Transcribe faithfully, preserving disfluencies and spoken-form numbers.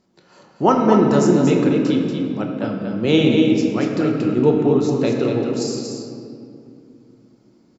One man doesn't make a team, but a man is vital to Liverpool's title hopes.